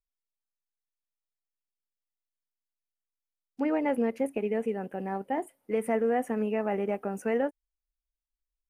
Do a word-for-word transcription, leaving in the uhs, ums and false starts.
Muy buenas noches, queridos idontonautas. Les saluda su amiga Valeria Consuelos.